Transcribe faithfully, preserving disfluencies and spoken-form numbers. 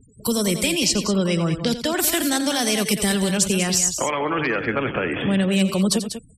¿Codo de tenis o codo de golf? Doctor Fernando Ladero, ¿qué tal? Buenos días. Hola, buenos días. ¿Qué tal estáis? Bueno, bien, con mucho...